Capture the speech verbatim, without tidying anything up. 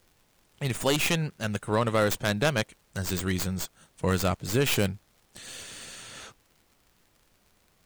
inflation and the coronavirus pandemic as his reasons for his opposition.